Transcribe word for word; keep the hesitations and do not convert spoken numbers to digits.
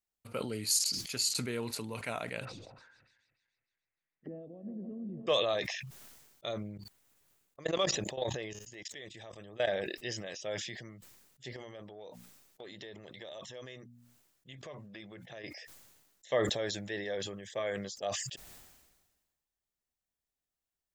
at least, just to be able to look at, I guess. Yeah, well, I mean, you've got like, um, I mean, the most important thing is the experience you have when you're there, isn't it? So if you can, if you can remember what, what you did and what you got up to, I mean, you probably would take photos and videos on your phone and stuff.